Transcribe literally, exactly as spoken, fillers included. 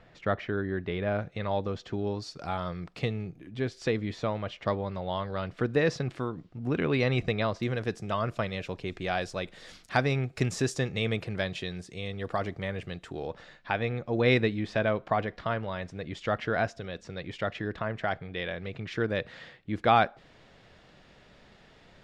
structure your data in all those tools um, can just save you so much trouble in the long run for this and for literally anything else, even if it's non-financial K P Is, like having consistent naming conventions in your project management tool, having a way that you set out project timelines and that you structure estimates and that you structure your time tracking data, and making sure that you've got